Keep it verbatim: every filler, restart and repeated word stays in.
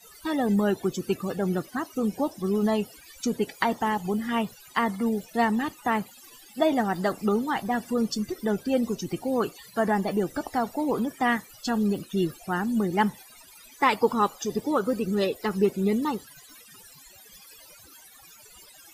Theo lời mời của Chủ tịch Hội đồng lập pháp Vương quốc Brunei, Chủ tịch I P A bốn mươi hai Abdul Rahmat Tai, đây là hoạt động đối ngoại đa phương chính thức đầu tiên của Chủ tịch Quốc hội và đoàn đại biểu cấp cao Quốc hội nước ta trong nhiệm kỳ khóa mười lăm. Tại cuộc họp, Chủ tịch Quốc hội Vương Đình Huệ đặc biệt nhấn mạnh